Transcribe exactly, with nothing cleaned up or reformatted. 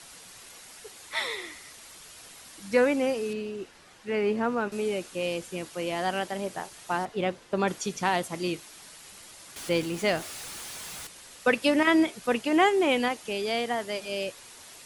Yo vine y le dije a mami de que si me podía dar la tarjeta para ir a tomar chicha al salir del liceo. Porque una, ne- porque una nena que ella era de